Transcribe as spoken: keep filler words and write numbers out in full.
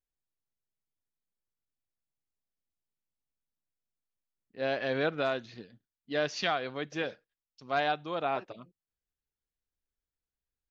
É, é verdade. E assim, ó, eu vou dizer, tu vai adorar, tá?